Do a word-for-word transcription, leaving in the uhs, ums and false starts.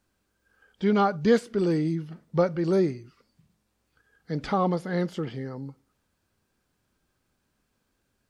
Do not disbelieve, but believe. And Thomas answered him,